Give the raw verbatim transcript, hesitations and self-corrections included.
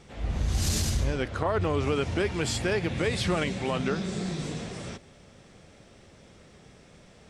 And the Cardinals with a big mistake, a base running blunder.